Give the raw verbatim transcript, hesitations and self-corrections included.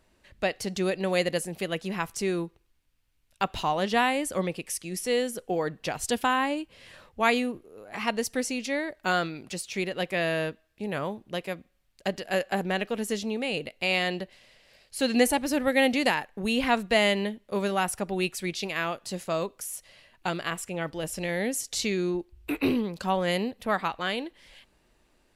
but to do it in a way that doesn't feel like you have to apologize or make excuses or justify why you had this procedure. Um, just treat it like a, you know, like a, a, a medical decision you made. And so in this episode, we're going to do that. We have been, over the last couple weeks, reaching out to folks, um, asking our listeners to call in to our hotline